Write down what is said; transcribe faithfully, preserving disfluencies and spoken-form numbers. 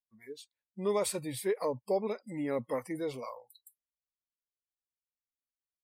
A més, no va satisfer al poble ni al partit eslau.